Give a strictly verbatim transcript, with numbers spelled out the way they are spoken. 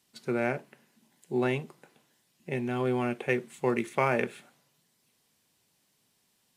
to that length, and now we want to type forty-five.